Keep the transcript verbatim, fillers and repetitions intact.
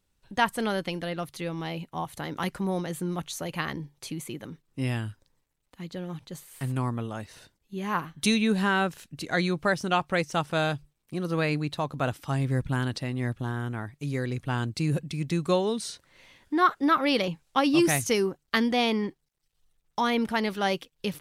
That's another thing that I love to do on my off time. I come home as much as I can to see them. Yeah. I don't know, just a normal life. Yeah. Do you have, do, are you a person that operates off a, you know, the way we talk about a five-year plan, a ten-year plan or a yearly plan? Do you do you do goals? Not not really. I used okay. to, and then I'm kind of like, if